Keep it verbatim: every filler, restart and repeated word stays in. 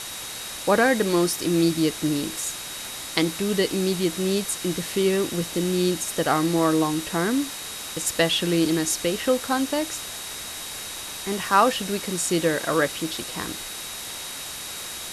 What are the most immediate needs? And do the immediate needs interfere with the needs that are more long-term, especially in a spatial context? And how should we consider a refugee camp?